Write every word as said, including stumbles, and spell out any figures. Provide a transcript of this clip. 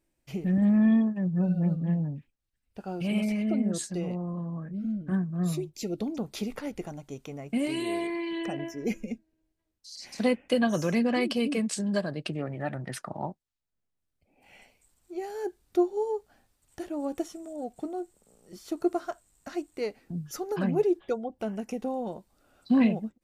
うーん、うんううんうん。んうん。だからその生徒にええ、すよって、ごい。うん、うんうん。スイッチをどんどん切り替えていかなきゃいけないっていう感じ。ええ、それってなんかどれぐらい経うんうん。験積んだらできるようになるんですか？いやー、どうだろう、私もこの職場は入って、うん。そんなのはい。無理って思ったんだけど、はい。もう